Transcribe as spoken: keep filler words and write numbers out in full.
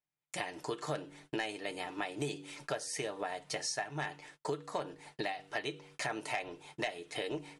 การขุดค้นในระยะใหม่นี้ก็เชื่อว่าจะสามารถขุดค้นและผลิตคำแท่งได้ถึง